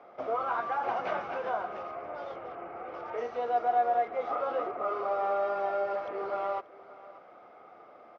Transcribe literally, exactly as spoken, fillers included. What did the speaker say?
Birisi de beraber geçiyoruz.